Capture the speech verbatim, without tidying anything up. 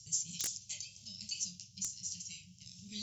I see. I think no I think it's okay it's it's the same ya